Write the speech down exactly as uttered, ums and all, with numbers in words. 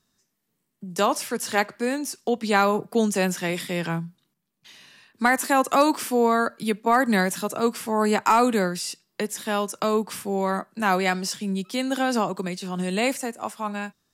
dat vertrekpunt op jouw content reageren. Maar het geldt ook voor je partner. Het geldt ook voor je ouders. Het geldt ook voor, nou ja, misschien je kinderen. Zal ook een beetje van hun leeftijd afhangen.